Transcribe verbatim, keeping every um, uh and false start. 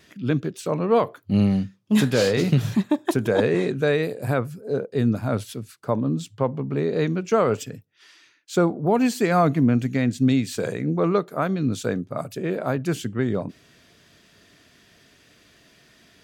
limpets on a rock. Mm. Today, today they have uh, in the House of Commons probably a majority. So what is the argument against me saying, well, look, I'm in the same party, I disagree on